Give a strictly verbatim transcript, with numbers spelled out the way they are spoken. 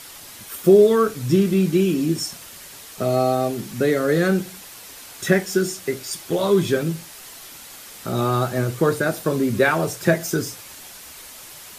four D V Ds. Um, they are in Texas Explosion. Uh, and of course, that's from the Dallas, Texas